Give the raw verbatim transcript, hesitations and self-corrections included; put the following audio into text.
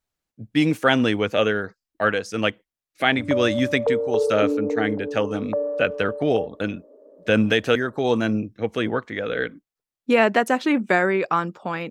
being friendly with other artists and like finding people that you think do cool stuff and trying to tell them that they're cool. And then they tell you you're cool and then hopefully you work together. Yeah, that's actually very on point.